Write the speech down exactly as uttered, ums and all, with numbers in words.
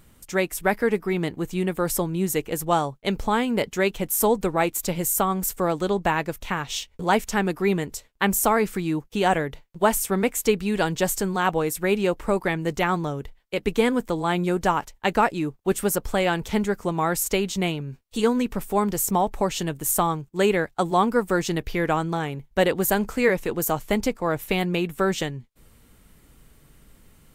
Drake's record agreement with Universal Music as well, implying that Drake had sold the rights to his songs for a little bag of cash. Lifetime agreement. "I'm sorry for you," he uttered. West's remix debuted on Justin Laboy's radio program The Download. It began with the line "Yo dot, I got you," which was a play on Kendrick Lamar's stage name. He only performed a small portion of the song. Later, a longer version appeared online, but it was unclear if it was authentic or a fan-made version.